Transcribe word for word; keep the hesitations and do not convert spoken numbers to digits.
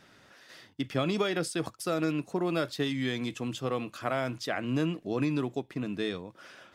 이 변이 바이러스의 확산은 코로나 재유행이 좀처럼 가라앉지 않는 원인으로 꼽히는데요.